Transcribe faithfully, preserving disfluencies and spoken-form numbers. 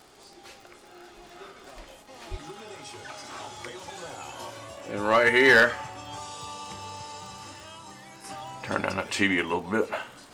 And right here, turn down that T V a little bit.